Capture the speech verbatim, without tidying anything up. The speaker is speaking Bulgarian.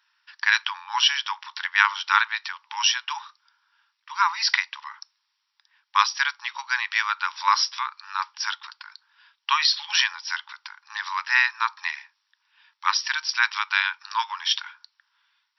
където можеш да употребяваш даровете от Божия дух, тогава искай това. Пастирът никога не бива да властва над църквата. Той служи на църквата, не владее над нея. Пастирът следва да е много неща.